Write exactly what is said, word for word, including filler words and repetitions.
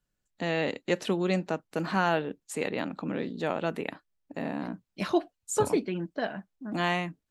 Eh, jag tror inte att den här serien kommer att göra det. Eh, jag hoppas så. Lite inte. Nej.